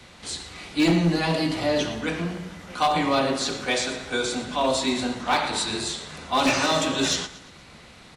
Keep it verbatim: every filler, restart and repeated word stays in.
in that it has written copyrighted suppressive person policies and practices on how to describe